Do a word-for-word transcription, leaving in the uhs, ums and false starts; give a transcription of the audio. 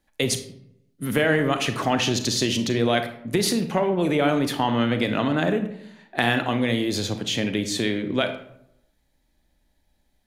it's very much a conscious decision to be like, this is probably the only time I'm ever get nominated, and I'm going to use this opportunity to let